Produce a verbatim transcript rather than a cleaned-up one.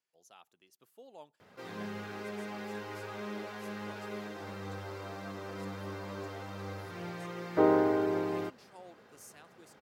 after this. Before long... controlled the southwest